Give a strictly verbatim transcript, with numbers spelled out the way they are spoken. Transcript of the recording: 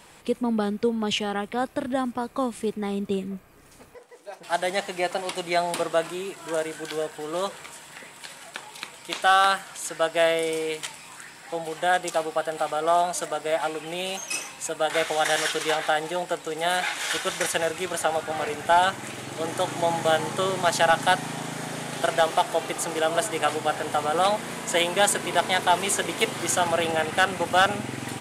membantu masyarakat terdampak covid sembilan belas. Adanya kegiatan Utud yang berbagi dua ribu dua puluh, kita sebagai pemuda di Kabupaten Tabalong, sebagai alumni, sebagai pewadahan Utud yang Tanjung tentunya ikut bersinergi bersama pemerintah untuk membantu masyarakat terdampak covid sembilan belas di Kabupaten Tabalong, sehingga setidaknya kami sedikit bisa meringankan beban